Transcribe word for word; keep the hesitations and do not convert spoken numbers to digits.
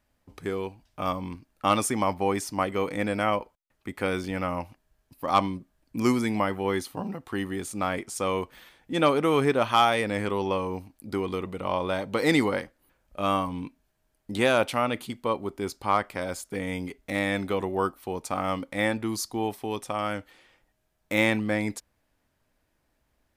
Pill. Um, honestly, my voice might go in and out because, you know, I'm losing my voice from the previous night. So, you know, it'll hit a high and a hit a low, do a little bit of all that. But anyway, um, yeah, trying to keep up with this podcast thing and go to work full time and do school full time and maintain